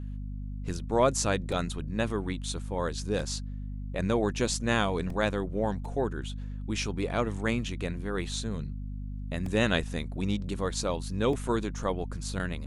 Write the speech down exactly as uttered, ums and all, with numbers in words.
His broadside guns would never reach so far as this, and though we're just now in rather warm quarters, we shall be out of range again very soon. And then I think we need give ourselves no further trouble concerning